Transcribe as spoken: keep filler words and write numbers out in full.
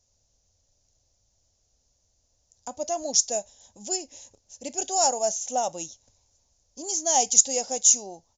А потому что вы репертуар у вас слабый и не знаете, что я хочу.